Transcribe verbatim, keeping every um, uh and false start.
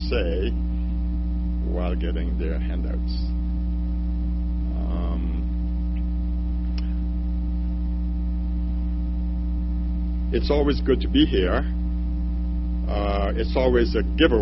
say while getting their handouts. Um, it's always good to be here. Uh, it's always a giveaway.